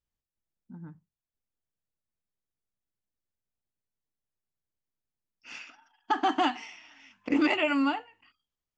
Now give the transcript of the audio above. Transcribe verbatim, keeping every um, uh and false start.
Ujú. Primer hermano.